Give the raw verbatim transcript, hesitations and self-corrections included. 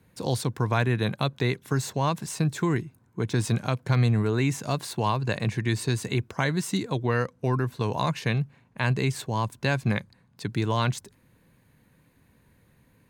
It's also provided an update for Suave Centauri, which is an upcoming release of Suave that introduces a privacy-aware order flow auction and a Suave DevNet to be launched.